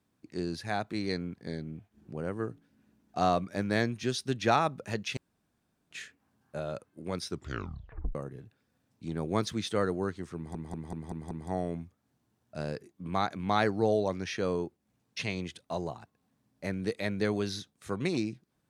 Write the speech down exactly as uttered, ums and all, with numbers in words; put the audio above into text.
is happy and and whatever. Um, and then just the job had changed uh, once the pandemic started. You know, once we started working from home, home, home, home, home, home, uh, my my role on the show changed a lot, and th- and there was for me